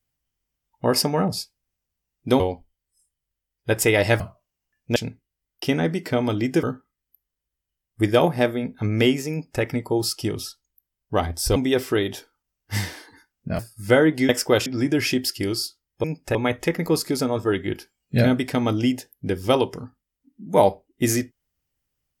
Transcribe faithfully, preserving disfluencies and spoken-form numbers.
or somewhere else. Don't. Let's say I have a nation. Can I become a lead developer without having amazing technical skills? Right, so don't be afraid. No. Very good. Next question. Leadership skills. But my technical skills are not very good. Yeah. Can I become a lead developer? Well, is it